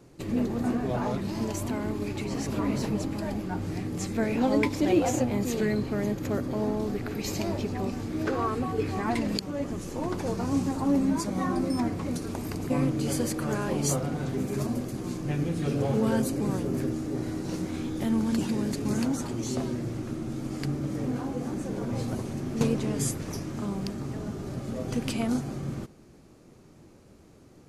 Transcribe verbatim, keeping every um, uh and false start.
The star where Jesus Christ was born. It's a very holy place and it's very important for all the Christian people. Here Jesus Christ was born. And when he was born, they just um, took him